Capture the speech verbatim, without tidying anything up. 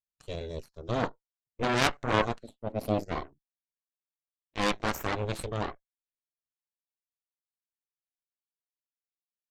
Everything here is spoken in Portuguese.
que ele estudou, não é a prova que os professores davam. É passar no vestibular.